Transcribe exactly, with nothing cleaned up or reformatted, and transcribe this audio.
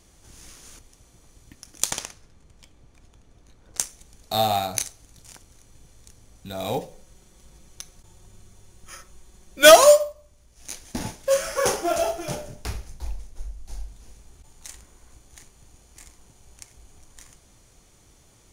Uh, no. No?